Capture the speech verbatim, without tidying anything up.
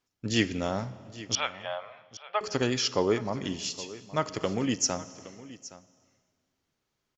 Dziwne, że wiem, do której szkoły mam iść, na którą ulicę.